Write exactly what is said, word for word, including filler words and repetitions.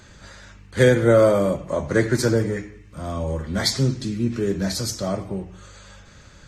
फिर ब्रेक पे चले गए और नेशनल टीवी पे नेशनल स्टार को